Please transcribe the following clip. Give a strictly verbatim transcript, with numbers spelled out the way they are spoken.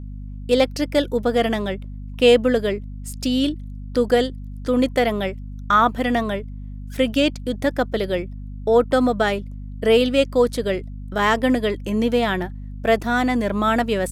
Electrical ഉപകരണങ്ങൾ, കേബിളുകൾ, steel, തുകൽ, തുണിത്തരങ്ങൾ, ആഭരണങ്ങൾ, ഫ്രിഗേറ്റ് യുദ്ധക്കപ്പലുകൾ, ഓട്ടോമൊബൈൽ, റെയിൽവേ കോച്ചുകൾ, വാഗണുകൾ എന്നിവയാണ് പ്രധാന നിർമ്മാണ വ്യവസായങ്ങൾ.